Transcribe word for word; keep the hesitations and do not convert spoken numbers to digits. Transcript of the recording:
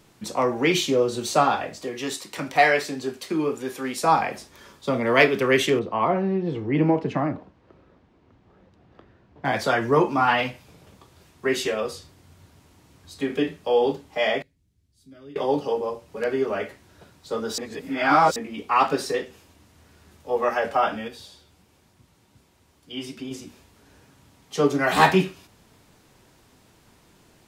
are ratios of sides. They're just comparisons of two of the three sides. So I'm going to write what the ratios are and just read them off the triangle. All right, so I wrote my ratios. Stupid, old, hag, smelly, old, hobo, whatever you like. So this is now going to be opposite over hypotenuse. Easy peasy. Children are happy.